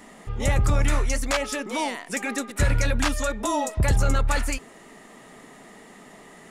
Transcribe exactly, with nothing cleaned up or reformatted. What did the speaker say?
Не курю, если меньше двух. За грудью пятерка, люблю свой бух. Кольцо на пальце.